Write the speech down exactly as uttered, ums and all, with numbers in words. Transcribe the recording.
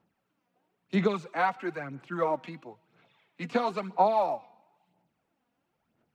He goes after them through all people. He tells them all